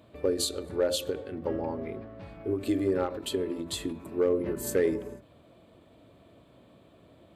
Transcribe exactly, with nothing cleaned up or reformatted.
place of respite and belonging. It will give you an opportunity to grow your faith